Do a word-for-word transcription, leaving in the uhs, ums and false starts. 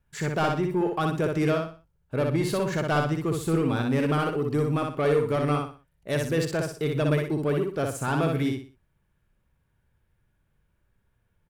शताब्दीको अन्त्यतिर र बिसौँ शताब्दीको सुरुमा निर्माण उद्योगमा प्रयोग गर्न एस्बेस्टस एकदमै उपयुक्त सामग्री